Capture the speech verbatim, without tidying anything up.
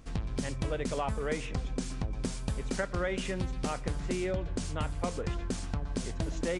and political operations. Its preparations are concealed, not published. Its mistakes